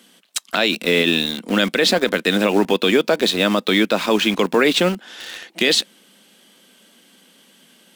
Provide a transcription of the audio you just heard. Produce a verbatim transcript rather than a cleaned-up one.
hay el, una empresa que pertenece al grupo Toyota, que se llama Toyota Housing Corporation, que es